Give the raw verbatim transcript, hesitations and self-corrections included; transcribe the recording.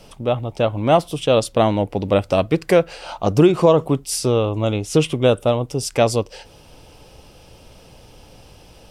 бях на тяхно място, ще да справя много по-добре в тази битка, а други хора, които са, нали, също гледат армията, си казват: